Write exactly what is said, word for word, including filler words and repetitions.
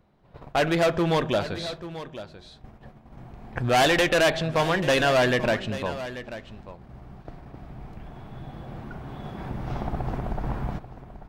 And we have two more classes. We have two more classes. Validator action form and Dyna validator action form.